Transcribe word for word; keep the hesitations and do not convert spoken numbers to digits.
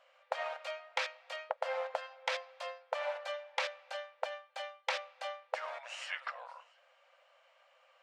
Seeker.